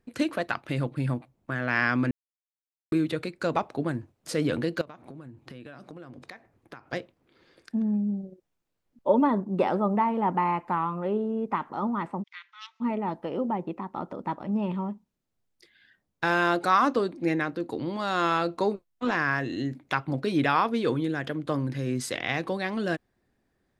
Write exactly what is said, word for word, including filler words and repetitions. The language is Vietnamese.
thiết phải tập hì hục hì hục mà là mình build cho cái cơ bắp của mình, xây dựng cái cơ bắp của mình, thì cái đó cũng là một cách tập ấy. Ừm. Ủa mà dạo gần đây là bà còn đi tập ở ngoài phòng tập không? Hay là kiểu bà chỉ tập ở tự tập ở nhà thôi? À, có, tôi ngày nào tôi cũng ờ, cố gắng là tập một cái gì đó, ví dụ như là trong tuần thì sẽ cố gắng lên